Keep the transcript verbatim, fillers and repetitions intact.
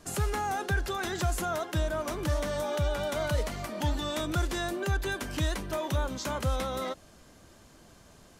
Sana bir toy jasap beralım ay, bu ömürden ötüp ketdi avgan şadı.